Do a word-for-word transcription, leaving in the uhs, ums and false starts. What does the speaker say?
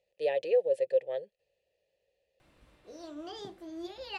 The idea was a good one. You need to use